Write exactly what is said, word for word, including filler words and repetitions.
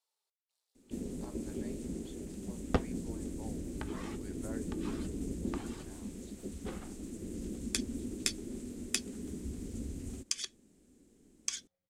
And the names of the people involved were very interesting towns.